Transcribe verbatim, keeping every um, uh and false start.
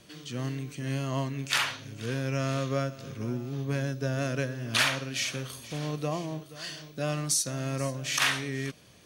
جان که آن که برود رو به در عرش خدا در سراشیر